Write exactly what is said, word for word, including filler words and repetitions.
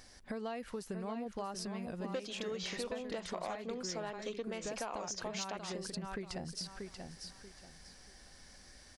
Her life was the normal blossoming of a nature in perspective to high degree, soll ein regelmäßiger Austausch stattfinden.